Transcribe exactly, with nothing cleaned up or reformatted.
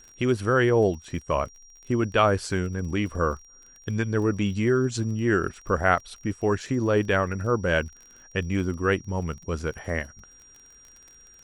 He was very old, she thought. He would die soon and leave her, and then there would be years and years, perhaps, before she lay down in her bed and knew the great moment was at hand.